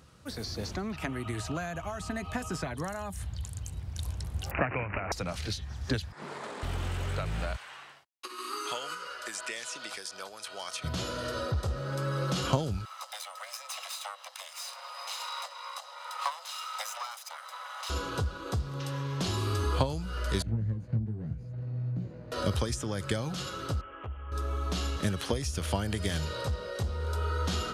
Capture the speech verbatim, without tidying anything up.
The system can reduce lead, arsenic, pesticide runoff. It's not going fast enough. Just, just done with that. Home is dancing because no one's watching. Home is a reason to disturb the peace. Home is laughter. Home is where heads come to rest. A place to let go, and a place to find again.